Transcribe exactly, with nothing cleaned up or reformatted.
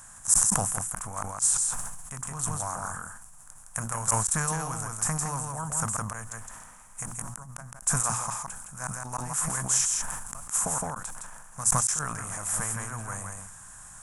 The simple fact was, it was water, and though still with a tingle of warmth about it, it brought back to the heart that life which, but for it, must surely have faded away.